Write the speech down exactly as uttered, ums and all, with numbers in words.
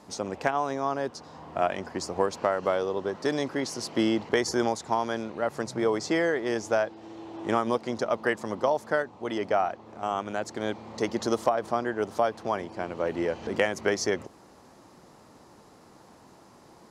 some of the cowling on it, uh, increased the horsepower by a little bit, didn't increase the speed. Basically the most common reference we always hear is that, you know, I'm looking to upgrade from a golf cart, what do you got? Um, and that's going to take you to the five hundred or the five twenty kind of idea. Again, it's basically a